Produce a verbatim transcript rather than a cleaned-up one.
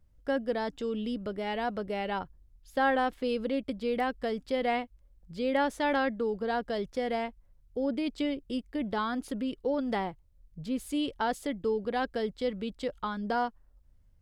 घग्गरा चोली बगैरा बगैरा साढ़ा फेवरेट जेह्ड़ा कल्चर ऐ जेह्ड़ा साढ़ा डोगरा कल्चर ऐ ओह्दे च इक डांस बी होंदा ऐ जिस्सी अस डोगरा कल्चर बिच आंदा